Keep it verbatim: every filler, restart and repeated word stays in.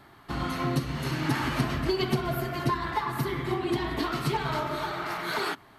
네가